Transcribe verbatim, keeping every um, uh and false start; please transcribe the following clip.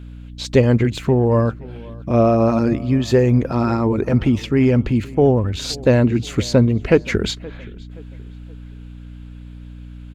standards for uh, using uh, what, M P three, M P four, standards for sending pictures.